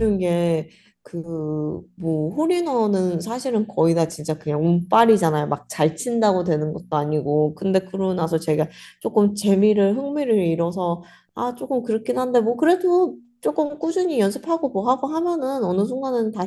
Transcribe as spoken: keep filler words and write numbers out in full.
하는 게 그 뭐 홀인원은 사실은 거의 다 진짜 그냥 운빨이잖아요. 막 잘 친다고 되는 것도 아니고. 근데 그러고 나서 제가 조금 재미를 흥미를 잃어서 아 조금 그렇긴 한데 뭐 그래도 조금 꾸준히 연습하고 뭐 하고 하면은 어느 순간은 다시